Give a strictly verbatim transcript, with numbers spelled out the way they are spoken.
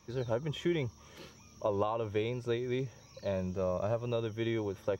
I've been shooting a lot of veins lately, and uh, I have another video with Flex